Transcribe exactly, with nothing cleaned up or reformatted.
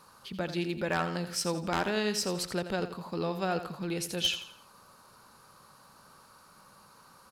takich bardziej liberalnych są bary, są sklepy alkoholowe, alkohol jest też